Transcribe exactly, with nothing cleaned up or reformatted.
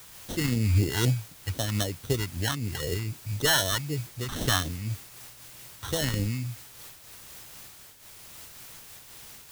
seeing here, if I might put it one way, God the Son praying